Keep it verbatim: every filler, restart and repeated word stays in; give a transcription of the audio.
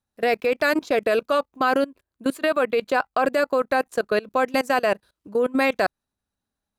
रॅकेटान shuttlecock मारून दुसरे वटेच्या अर्द्या कोर्टांत सकयल पडलें जाल्यार गूण मेळटात.